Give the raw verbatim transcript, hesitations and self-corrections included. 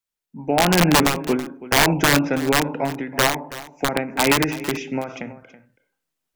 Born in Liverpool, Tom Johnson worked on the dock for an Irish fish merchant.